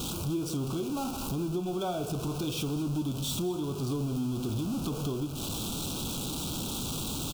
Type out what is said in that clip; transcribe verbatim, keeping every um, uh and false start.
ЄС і Україна, вони домовляються про те, що вони будуть створювати зони вільної торгівлі, тобто від